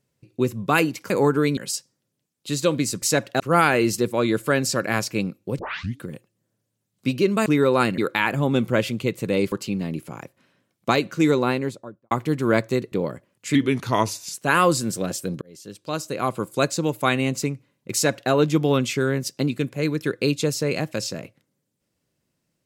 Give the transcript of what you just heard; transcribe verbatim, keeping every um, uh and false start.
with bite ordering yours. Just don't be surprised if all your friends start asking, what's your secret? Begin by Clear Aligner, your at-home impression kit today for fourteen ninety-five. Bite Clear Aligners are doctor-directed door. Treatment costs thousands less than braces. Plus, they offer flexible financing, accept eligible insurance, and you can pay with your H S A F S A.